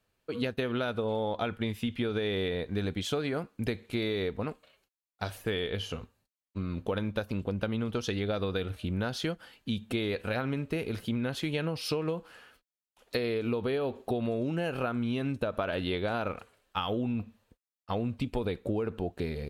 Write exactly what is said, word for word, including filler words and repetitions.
Ya te he hablado al principio de, del episodio de que, bueno, hace eso, cuarenta a cincuenta minutos he llegado del gimnasio y que realmente el gimnasio ya no solo eh, lo veo como una herramienta para llegar a un, a un tipo de cuerpo que,